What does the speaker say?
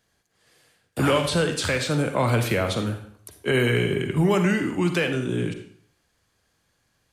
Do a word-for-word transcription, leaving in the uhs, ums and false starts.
Hun blev optaget i tresserne og halvfjerdserne. Øh, hun var nyuddannet øh,